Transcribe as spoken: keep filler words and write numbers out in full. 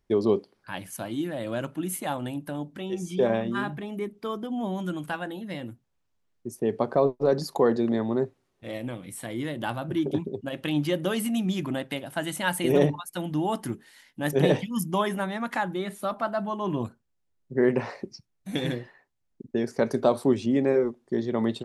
E os outros? Ah, isso aí, velho, eu era policial, né? Então eu Esse prendia lá, aí, prender todo mundo, não tava nem vendo. esse aí é pra causar discórdia mesmo, né? É, não, isso aí, velho, dava briga, hein? Nós prendia dois inimigos, nós pega... fazia assim, ah, vocês não É, gostam um do outro, nós é, prendíamos os dois na mesma cadeia só pra dar bololô. verdade. E aí os caras tentavam fugir, né? Porque geralmente